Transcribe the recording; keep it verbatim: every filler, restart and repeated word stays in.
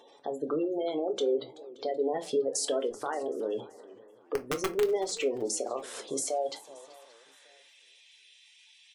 As the green man entered, Abernathy had started violently, but visibly mastering himself, he said,